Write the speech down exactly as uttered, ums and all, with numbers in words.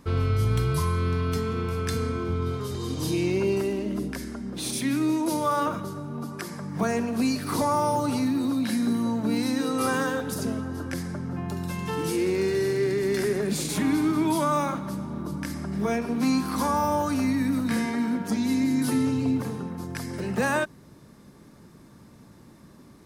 Yeshua, when we call you, you will answer. Yeshua, when we call you, you deliver. And that